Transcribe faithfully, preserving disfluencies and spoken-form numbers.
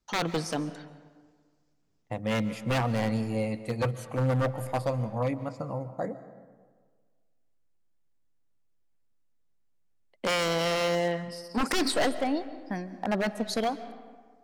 حرب الذنب. تمام، مش معنى يعني تقدر تذكر لنا موقف حصل من قريب مثلا او حاجه؟ آه ممكن سؤال تاني عشان انا بنسى بسرعة.